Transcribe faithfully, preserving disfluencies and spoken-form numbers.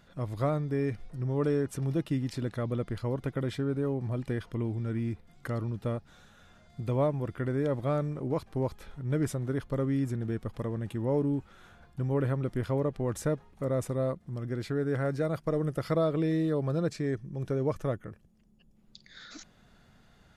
افغان دی نوموړی څموده کېږي چې له کابل پېښور ته کډه شوی دی او هلته خپل هنري کارونو ته دوام ورکړی دی. افغان وخت په وخت نوې سندرې خپروي، ځینې به په خپرونه کې واورو. نوموړی هم له پېښوره په واتس اپ را سره ملګری شوی دی. حیات جان خپرونه ته ښه راغلی او مننه چې موږ ته وخت راکړ.